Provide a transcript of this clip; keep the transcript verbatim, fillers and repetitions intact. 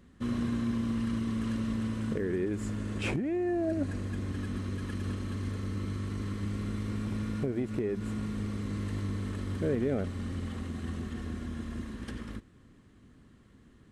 There it is. Yeah. Look at these kids. What are they doing?